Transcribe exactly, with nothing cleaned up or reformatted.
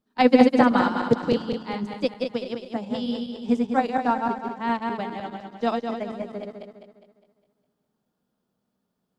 over the summer between um, six weeks, so he, his throat started to hurt when um, doctor they said that